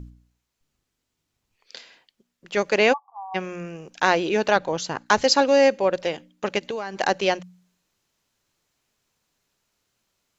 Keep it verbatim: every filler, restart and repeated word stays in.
Yo creo que... mm, ah, y otra cosa, ¿haces algo de deporte? Porque tú, ant- a ti antes...